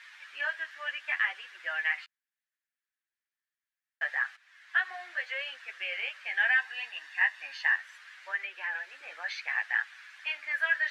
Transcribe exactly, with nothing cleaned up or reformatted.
یا تا طوری که علی بیدار نشه دادم. اما اون به جای اینکه بره کنارم روی نیمکت نشست. با نگرانی نگاش کردم. انتظار داشت